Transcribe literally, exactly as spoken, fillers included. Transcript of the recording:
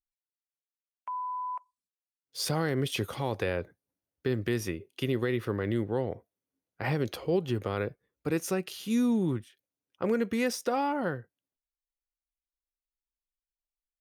Sorry I missed your call, Dad. Been busy getting ready for my new role. I haven't told you about it, but it's like huge. I'm gonna be a star.